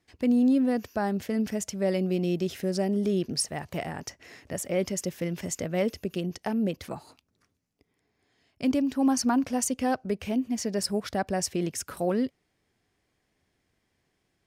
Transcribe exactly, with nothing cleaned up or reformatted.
Benigni wird beim Filmfestival in Venedig für sein Lebenswerk geehrt. Das älteste Filmfest der Welt beginnt am Mittwoch. In dem Thomas-Mann-Klassiker Bekenntnisse des Hochstaplers Felix Krull